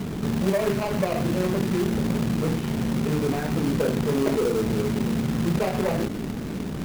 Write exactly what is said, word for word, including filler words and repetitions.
We've already talked about the normal two, which is the maximum that we talked about